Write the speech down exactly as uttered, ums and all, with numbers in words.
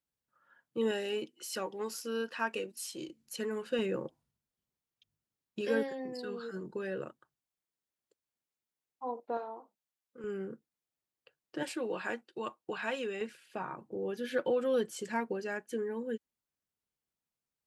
因为小公司它给不起签证费用。一个人就嗯。很贵了。好吧。嗯，但是我还我我还以为法国就是欧洲的其他国家竞争会